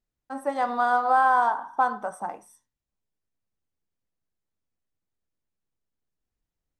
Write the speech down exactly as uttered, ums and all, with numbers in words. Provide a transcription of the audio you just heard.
Se llamaba Fantasize.